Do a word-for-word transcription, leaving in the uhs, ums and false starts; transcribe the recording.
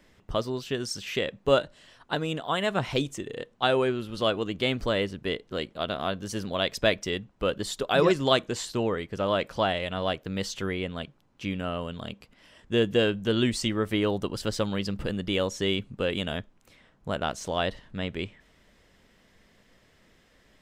puzzle shit, this is shit. But I mean, I never hated it. I always was like, well, the gameplay is a bit like I don't. I, this isn't what I expected. But the sto- I always yeah. like the story because I like Clay and I like the mystery and like Juno and like the the the Lucy reveal that was for some reason put in the D L C. But you know, let that slide maybe.